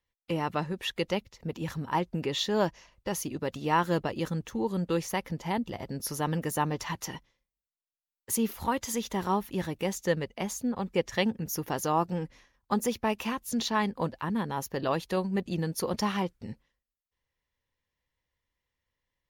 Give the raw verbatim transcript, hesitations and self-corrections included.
Er war hübsch gedeckt mit ihrem alten Geschirr, das sie über die Jahre bei ihren Touren durch Second-Hand-Läden zusammengesammelt hatte. Sie freute sich darauf, ihre Gäste mit Essen und Getränken zu versorgen und sich bei Kerzenschein und Ananasbeleuchtung mit ihnen zu unterhalten.